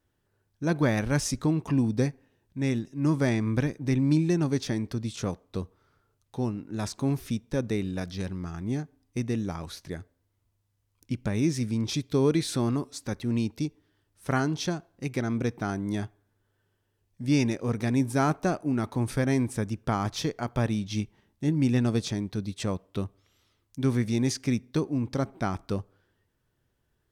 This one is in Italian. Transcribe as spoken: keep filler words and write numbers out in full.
La guerra si conclude nel novembre del millenovecentodiciotto con la sconfitta della Germania e dell'Austria. I paesi vincitori sono Stati Uniti, Francia e Gran Bretagna. Viene organizzata una conferenza di pace a Parigi nel millenovecentodiciotto, dove viene scritto un trattato.